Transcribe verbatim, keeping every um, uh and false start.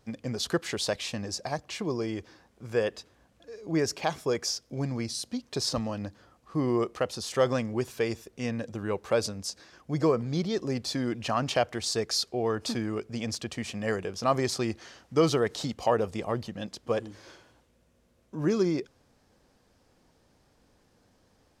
in the scripture section is actually that we as Catholics, when we speak to someone who perhaps is struggling with faith in the real presence, we go immediately to John chapter six or to the institution narratives. And obviously, those are a key part of the argument, but really,